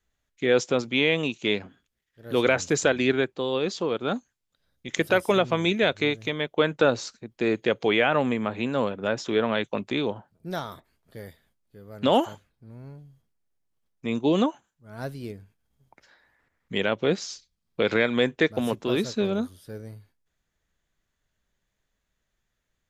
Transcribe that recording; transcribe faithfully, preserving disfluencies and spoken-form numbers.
que ya estás bien y que Gracias, lograste Marcelo. salir de todo eso, ¿verdad? ¿Y qué Pues tal con la así, familia? ¿Qué, horrible. qué me cuentas? Que te, te apoyaron, me imagino, ¿verdad? Estuvieron ahí contigo. No, ¿qué? ¿Qué van a ¿No? estar? No, ¿Ninguno? nadie. Mira, pues, pues realmente, Así como tú pasa dices, cuando ¿verdad? sucede.